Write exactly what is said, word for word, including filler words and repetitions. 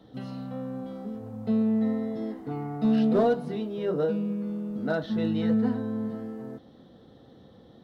Что отзвенело наше лето,